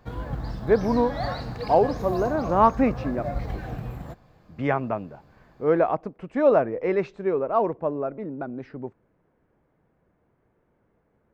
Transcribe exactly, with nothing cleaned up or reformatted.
Ve bunu Avrupalıların rahatı için yapmıştır. Bir yandan da. Öyle atıp tutuyorlar ya, eleştiriyorlar. Avrupalılar bilmem ne şu bu.